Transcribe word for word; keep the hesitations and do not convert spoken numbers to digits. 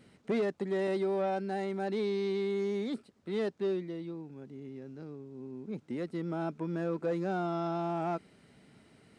Приятелею Анной Марии, приятелею Мария, ну, ты эти мапу meu caiga.